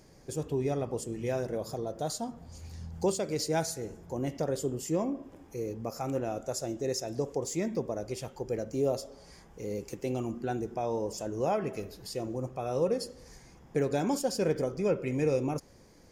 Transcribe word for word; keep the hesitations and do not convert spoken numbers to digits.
Empezó a estudiar la posibilidad de rebajar la tasa, cosa que se hace con esta resolución, eh, bajando la tasa de interés al dos por ciento para aquellas cooperativas eh, que tengan un plan de pago saludable, que sean buenos pagadores, pero que además se hace retroactivo al primero de marzo.